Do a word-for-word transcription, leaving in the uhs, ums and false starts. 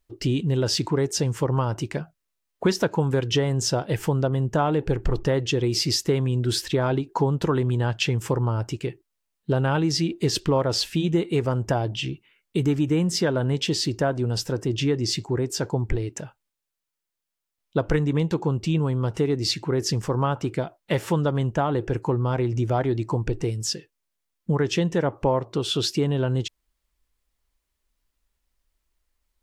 nella sicurezza informatica. Questa convergenza è fondamentale per proteggere i sistemi industriali contro le minacce informatiche. L'analisi esplora sfide e vantaggi ed evidenzia la necessità di una strategia di sicurezza completa. L'apprendimento continuo in materia di sicurezza informatica è fondamentale per colmare il divario di competenze. Un recente rapporto sostiene la necessità